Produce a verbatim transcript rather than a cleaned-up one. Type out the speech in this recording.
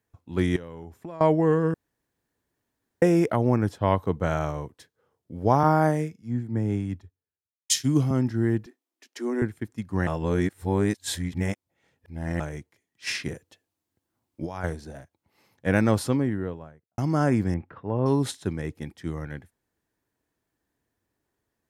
Leo Flower. Today, I want to talk about why you've made two hundred to two hundred fifty grand like shit. Why is that? And I know some of you are like, I'm not even close to making two hundred.